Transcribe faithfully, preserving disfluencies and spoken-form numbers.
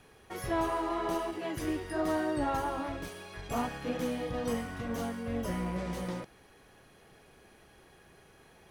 Song as we go along, walking in a winter wonderland.